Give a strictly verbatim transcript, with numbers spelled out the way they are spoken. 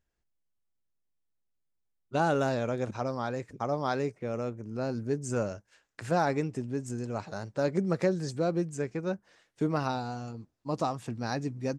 لا لا يا راجل، حرام عليك حرام عليك يا راجل، لا البيتزا كفايه عجينه البيتزا دي لوحدها. انت اكيد ما اكلتش بقى بيتزا كده في مع مطعم في المعادي بجد